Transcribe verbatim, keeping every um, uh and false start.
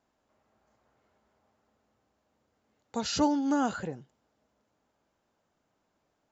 пошел нахрен